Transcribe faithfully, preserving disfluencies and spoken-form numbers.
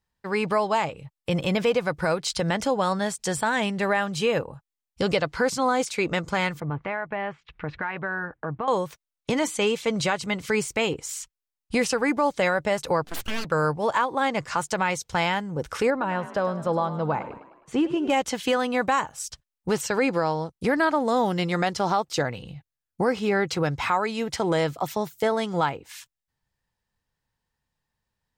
Cerebral Way, an innovative approach to mental wellness designed around you. You'll get a personalized treatment plan from a therapist, prescriber, or both in a safe and judgment-free space. Your Cerebral therapist or prescriber will outline a customized plan with clear milestones along the way, so you can get to feeling your best. With Cerebral, you're not alone in your mental health journey. We're here to empower you to live a fulfilling life.